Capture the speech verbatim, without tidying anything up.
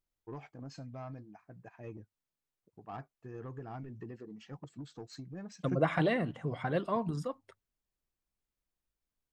ورحت مثلا بعمل لحد حاجه، وبعت راجل عامل دليفري، مش هياخد فلوس توصيل؟ ما هي نفس طب ما ده الفكره. حلال، هو حلال اه بالظبط.